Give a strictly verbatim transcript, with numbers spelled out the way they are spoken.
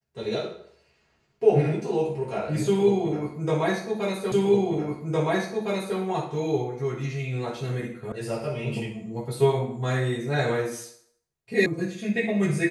Tá ligado? Pô, muito louco pro cara. Isso, louco, ainda mais que o cara ser, isso, ainda mais que o cara ser um ator de origem latino-americana. Exatamente. Uma, uma pessoa mais, né, mais... Que a gente não tem como dizer